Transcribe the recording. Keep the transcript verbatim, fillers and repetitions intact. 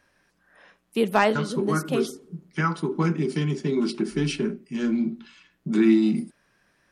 The advisors counsel, in this case... Was, counsel, what, if anything, was deficient in the